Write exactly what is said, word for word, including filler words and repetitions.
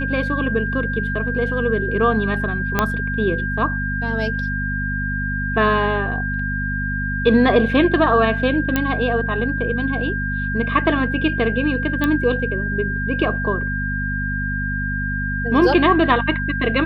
تلاقي شغل بالتركي، مش هتعرفي تلاقي شغل بالايراني مثلا في مصر كتير، صح؟ فاهمك. ف ان اللي فهمت بقى او فهمت منها ايه او اتعلمت ايه منها ايه، انك حتى لما تيجي تترجمي وكده زي ما انت قلتي كده بتديكي افكار. بالظبط. ممكن اهبط على فكره الترجمه